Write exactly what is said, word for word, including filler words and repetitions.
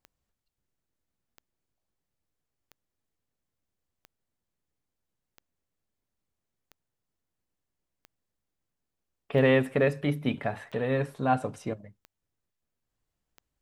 ¿Querés, querés pisticas? ¿Querés las opciones?